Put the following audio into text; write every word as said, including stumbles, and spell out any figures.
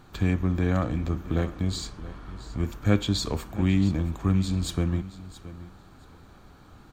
table there in the blackness, with patches of green and crimson swimming.